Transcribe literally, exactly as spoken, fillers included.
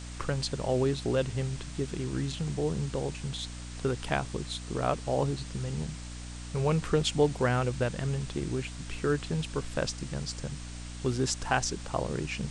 Prince had always led him to give a reasonable indulgence to the Catholics throughout all his dominion, and one principal ground of that enmity which the Puritans professed against him was this tacit toleration